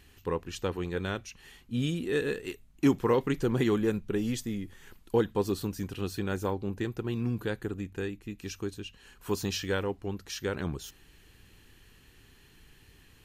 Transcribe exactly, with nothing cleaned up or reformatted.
próprios estavam enganados e uh, eu próprio também, olhando para isto e olho para os assuntos internacionais há algum tempo, também nunca acreditei que, que as coisas fossem chegar ao ponto que chegaram. É uma